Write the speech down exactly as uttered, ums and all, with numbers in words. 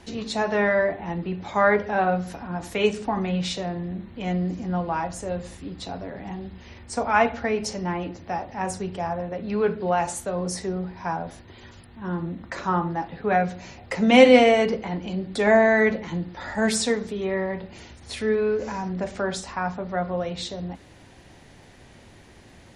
each other and be part of uh, faith formation in, in the lives of each other. And so I pray tonight that as we gather, that you would bless those who have um, come, that who have committed and endured and persevered through um, the first half of Revelation.